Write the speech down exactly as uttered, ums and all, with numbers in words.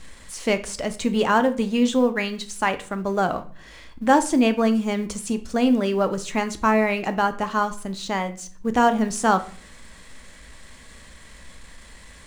fixed as to be out of the usual range of sight from below, thus enabling him to see plainly what was transpiring about the house and sheds, without himself